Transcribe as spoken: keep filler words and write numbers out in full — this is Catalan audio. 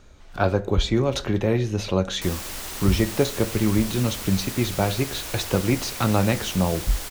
Adequació als criteris de selecció: projectes que prioritzen els principis bàsics establits en l'annex nou.